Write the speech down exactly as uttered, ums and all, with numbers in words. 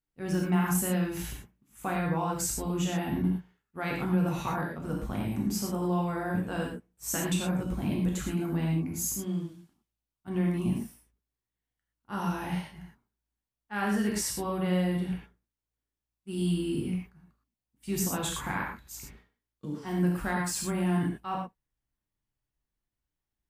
there was a massive fireball explosion right under the heart of the plane. So the lower, the center of the plane between the wings, mm. underneath. Uh, as it exploded, the fuselage cracked. Oof. And the cracks ran up